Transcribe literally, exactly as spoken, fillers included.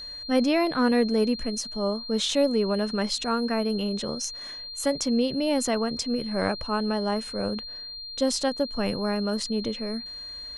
My dear and honored Lady Principal was surely one of my strong guiding angels, sent to meet me as I went to meet her upon my life road, just at the point where I most needed her.